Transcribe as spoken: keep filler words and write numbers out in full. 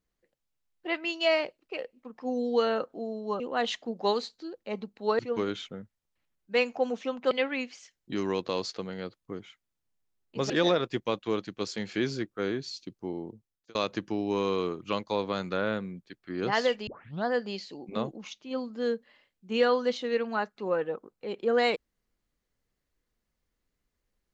Para mim é. Porque, porque o, uh, o. uh, eu acho que o Ghost é depois do filme, Depois, sim. bem como o filme que ele Reeves. E o Roadhouse também é depois. Mas ele Exatamente. era tipo ator, tipo assim, físico, é isso? Tipo, sei lá, tipo uh, Jean-Claude Van Damme, tipo Nada esses? disso, nada disso. Não? O, o estilo de, dele, deixa eu ver um ator. Ele é.